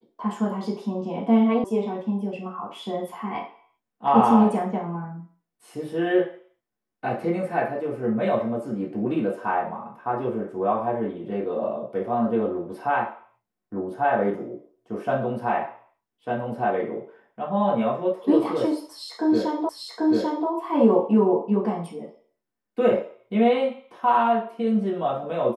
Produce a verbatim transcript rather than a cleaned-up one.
他说他是天津人，但是他一介绍天津有什么好吃的菜，啊、你请你讲讲吗？其实，哎，天津菜它就是没有什么自己独立的菜嘛，它就是主要还是以这个北方的这个鲁菜、鲁菜为主，就山东菜、山东菜为主。然后你要说特色，所以它是跟山东跟山东菜有有有感觉。对，因为它天津嘛，它没有